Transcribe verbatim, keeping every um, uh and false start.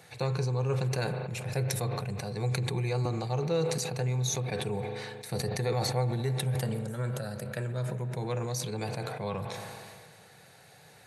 رحتها كذا مرة، فانت مش محتاج تفكر، انت ممكن تقول يلا النهاردة، تصحى تاني يوم الصبح تروح، فتتفق مع صحابك بالليل تروح تاني يوم. انما انت هتتكلم بقى في اوروبا وبره مصر، ده محتاج حوارات.